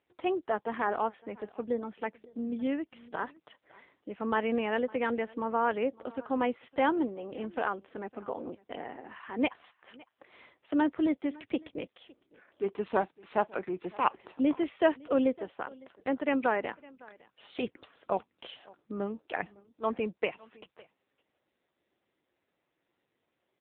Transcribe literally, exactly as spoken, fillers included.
tänkte att det här avsnittet får bli någon slags mjukstart. Vi får marinera lite grann det som har varit och så komma i stämning inför allt som är på gång eh, härnäst. Som en politisk picknick. Lite sött, sött och lite salt. Lite sött och lite salt. Är inte det en bra idé? Chips och munkar. Någonting beskt.